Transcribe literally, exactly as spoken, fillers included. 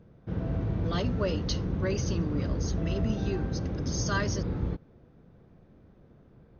Lightweight racing wheels may be used, but the sizes